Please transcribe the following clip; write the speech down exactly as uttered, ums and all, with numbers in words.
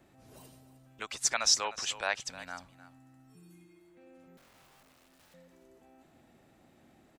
Look, it's gonna slow push back to me now.